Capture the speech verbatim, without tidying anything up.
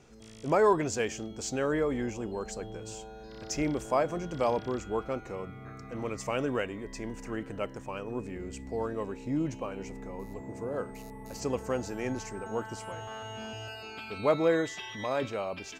In my organization, the scenario usually works like this. A team of five hundred developers work on code, and when it's finally ready, a team of three conduct the final reviews, poring over huge binders of code looking for errors. I still have friends in the industry that work this way. With web layers, my job is to